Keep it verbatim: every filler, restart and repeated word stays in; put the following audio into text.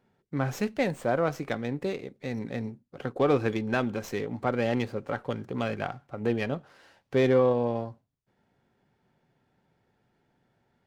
Me haces pensar básicamente en, en recuerdos de Vietnam de hace un par de años atrás con el tema de la pandemia, ¿no? Pero